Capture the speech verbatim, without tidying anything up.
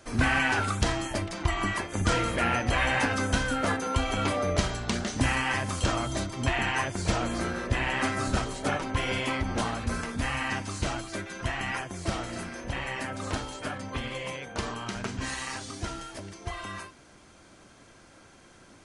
Math. Big bad math. Math sucks. Math sucks. Math sucks. The big one. Math sucks. Math sucks. Math sucks. The big one. Math.